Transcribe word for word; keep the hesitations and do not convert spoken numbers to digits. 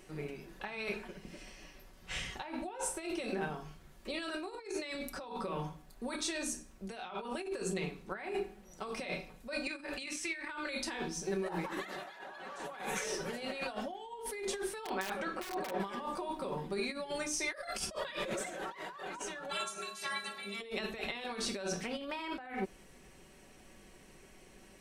movie. I I was thinking though, you know, the movie's named Coco, which is the abuelita's name, right? Okay, but you you see her how many times in the movie? Twice. And they named a whole feature film after Coco, Mama Coco, but you only see her twice. You see her once in the chair at the beginning, at the end when she goes, remember.